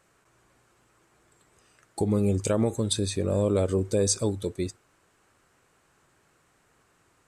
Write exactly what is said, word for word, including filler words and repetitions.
Como en el tramo concesionado la ruta es autopista.